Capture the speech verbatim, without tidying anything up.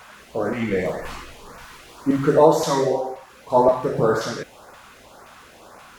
or an email. You could also call up the person